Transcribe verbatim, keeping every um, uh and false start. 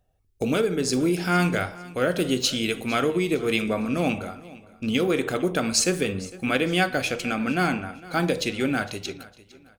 Omwebembezi w'ihanga orategekiire kumara obwire buringwa munonga ni Yoweri Kaguta Museveni kumara emyaka ashatu na munaana kandi akiriyo nategeka.